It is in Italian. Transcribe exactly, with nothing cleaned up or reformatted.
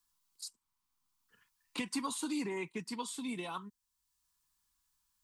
Che ti posso dire che ti posso dire, a